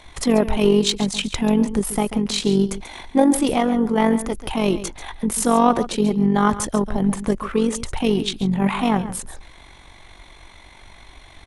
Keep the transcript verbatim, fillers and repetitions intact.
to her page as she turned the second sheet. Nancy Ellen glanced at Kate and saw that she had not opened the creased page in her hands.